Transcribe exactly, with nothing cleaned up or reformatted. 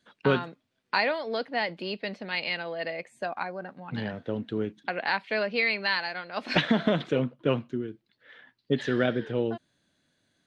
But um, I don't look that deep into my analytics, so I wouldn't want to. Yeah, don't do it. After hearing that, I don't know if I don't don't do it. It's a rabbit hole.